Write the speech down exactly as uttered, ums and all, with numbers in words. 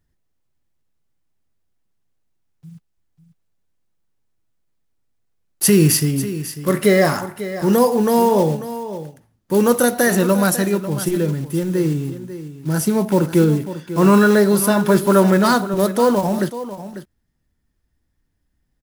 Sí, sí, porque ah, uno, uno, pues uno trata de ser lo más serio posible, ¿me entiende? Y máximo porque a uno no le gustan, pues por lo menos a, no a todos los hombres,